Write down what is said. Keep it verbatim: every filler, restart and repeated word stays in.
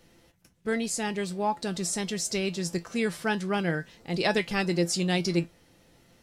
Bernie Sanders walked onto center stage as the clear front-runner, and the other candidates united